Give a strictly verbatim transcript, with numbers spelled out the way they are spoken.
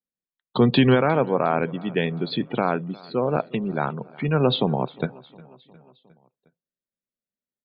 Continuerà a lavorare dividendosi tra Albissola e Milano fino alla sua morte.